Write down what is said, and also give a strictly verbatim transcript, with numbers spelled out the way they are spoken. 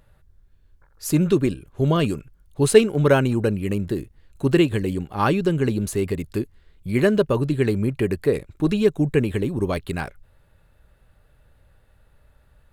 சிந்துவில், ஹுமாயூன் ஹுசைன் உம்ரானியுடன் இணைந்து குதிரைகளையும் ஆயுதங்களையும் சேகரித்து, இழந்த பகுதிகளை மீட்டெடுக்க புதிய கூட்டணிகளை உருவாக்கினார்.